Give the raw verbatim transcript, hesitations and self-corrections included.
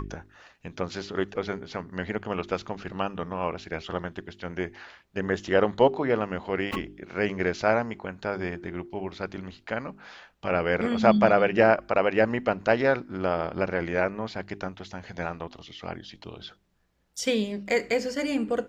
Entonces, ahorita, o sea, o sea, me imagino que me lo estás confirmando, ¿no? Ahora sería solamente cuestión de, de investigar un poco y a lo mejor y reingresar a mi cuenta de, de Grupo Bursátil Mexicano para ver, o sea, para ver ya, para ver ya en mi pantalla la, la realidad, ¿no? O sea, qué tanto están generando otros usuarios y todo eso. Sí, e- eso sería importante